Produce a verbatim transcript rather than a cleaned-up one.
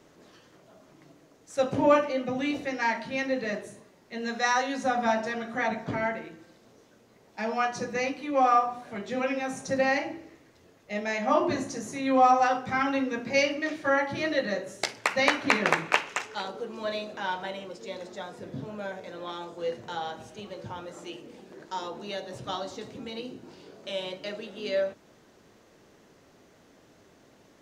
support and belief in our candidates and the values of our Democratic Party. I want to thank you all for joining us today, and my hope is to see you all out pounding the pavement for our candidates. Thank you. Uh, good morning. Uh, my name is Janice Johnson Plumer, and along with uh, Stephen Thomasy, uh, we are the Scholarship Committee, and every year